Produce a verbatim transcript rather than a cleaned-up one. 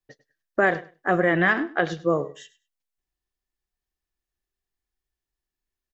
per a berenar els bous.